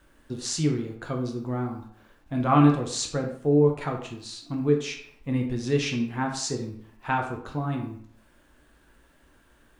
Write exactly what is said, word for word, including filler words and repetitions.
of Syria covers the ground, and on it are spread four couches, on which, in a position half sitting, half reclining,